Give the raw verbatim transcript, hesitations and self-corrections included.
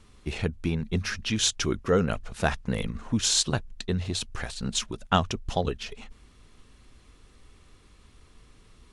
He had been introduced to a grown-up of that name who slept in his presence without apology.